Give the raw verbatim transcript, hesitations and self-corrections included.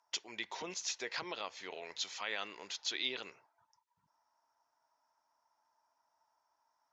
um die Kunst der Kameraführung zu feiern und zu ehren.